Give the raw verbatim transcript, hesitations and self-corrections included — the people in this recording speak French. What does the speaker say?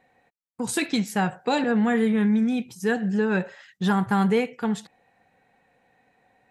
Pour ceux qui ne le savent pas, là, moi, j'ai eu un mini-épisode, là, j'entendais, comme je